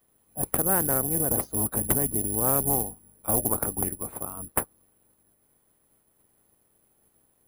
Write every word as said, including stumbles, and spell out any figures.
ati abana bamwe barasohoka ntibagere iwabo ahubwo bakagurirwa fanta.